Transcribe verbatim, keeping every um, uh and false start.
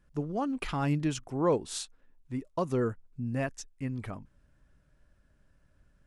The one kind is gross, the other net income.